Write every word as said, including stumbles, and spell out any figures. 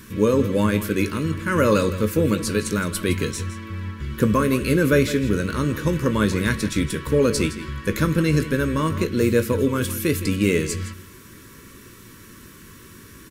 worldwide for the unparalleled performance of its loudspeakers. Combining innovation with an uncompromising attitude to quality, the company has been a market leader for almost fifty years